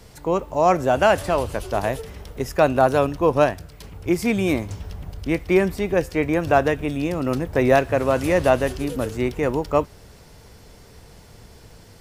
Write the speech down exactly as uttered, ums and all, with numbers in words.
Score और ज़्यादा अच्छा हो सकता है इसका अंदाज़ा उनको है, इसीलिए ये टीएमसी का स्टेडियम दादा के लिए उन्होंने तैयार करवा दिया है। दादा की मर्जी है कि अब वो कब